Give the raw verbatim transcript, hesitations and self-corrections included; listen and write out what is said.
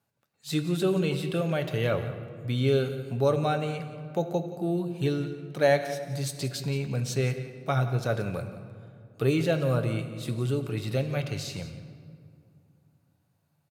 जिगुजौ नैजिद' मायथाइयाव, बियो बर्मानि पकक्कू हिल ट्रेक्त्स डिस्ट्रिक्ट्सनि मोनसे बाहागो जादोंमोन, ब्रै जानुवारि जिगुजौ ब्रैजिदाइन मायथाइसिम।